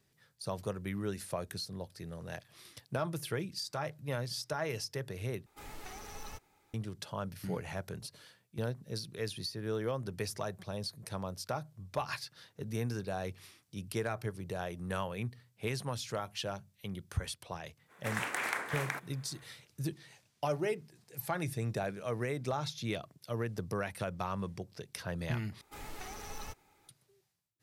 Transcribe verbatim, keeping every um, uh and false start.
So I've got to be really focused and locked in on that. Number three, stay, you know, stay a step ahead until time before mm. it happens. You know, as as we said earlier on, the best laid plans can come unstuck. But at the end of the day, you get up every day knowing, here's my structure, and you press play. And you know, it's, I read, funny thing, David, I read last year, I read the Barack Obama book that came out. Mm.